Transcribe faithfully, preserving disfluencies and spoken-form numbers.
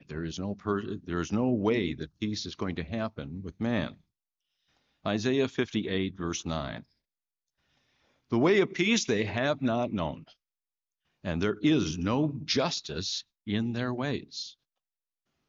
There is no per there is no way that peace is going to happen with man. Isaiah fifty-eight, verse nine. The way of peace they have not known, and there is no justice in their ways.